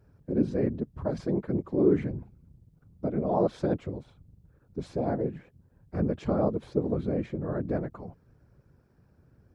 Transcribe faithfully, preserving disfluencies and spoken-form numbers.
It is a depressing conclusion, but in all essentials, the savage and the child of civilization are identical.